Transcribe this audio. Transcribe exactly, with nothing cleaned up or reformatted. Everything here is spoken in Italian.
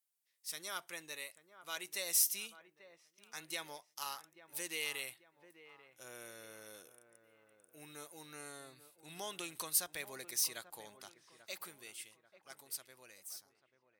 Se andiamo a prendere vari testi, andiamo a vedere eh, un, un, un mondo inconsapevole che si racconta. Ecco invece la consapevolezza.